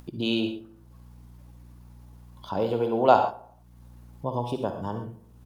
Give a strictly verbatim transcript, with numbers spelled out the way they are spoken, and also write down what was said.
ดีใครจะไปรู้ล่ะว่าเขาคิดแบบนั้น